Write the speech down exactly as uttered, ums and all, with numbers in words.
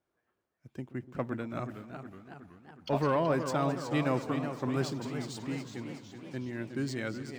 I think we've covered enough. Overall, it sounds, you know, from, from listening to you speak and, and your enthusiasm,